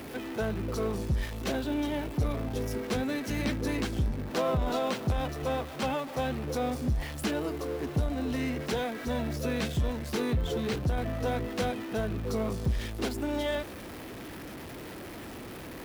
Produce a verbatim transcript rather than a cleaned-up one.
Так далеко, даже не хочется подойти ближе. Далеко, стрелы купидона летят, но не слышу, не слышу. Я так, так, так далеко, просто не